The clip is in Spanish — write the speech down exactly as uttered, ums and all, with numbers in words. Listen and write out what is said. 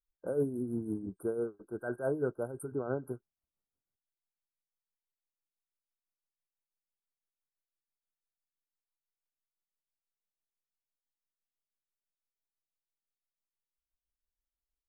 Ey, ¿qué, qué tal te ha ido? ¿Qué has hecho últimamente?